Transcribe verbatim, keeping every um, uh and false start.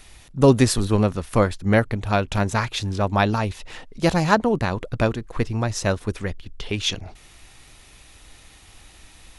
Though this was one of the first mercantile transactions of my life, yet I had no doubt about acquitting myself with reputation.